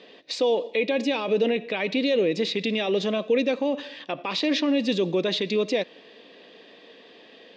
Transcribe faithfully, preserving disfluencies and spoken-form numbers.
So এটার যে আবেদনের ক্রাইটেরিয়া রয়েছে সেটি নিয়ে আলোচনা করি। দেখো, পাশের সনের যে যোগ্যতা সেটি হচ্ছে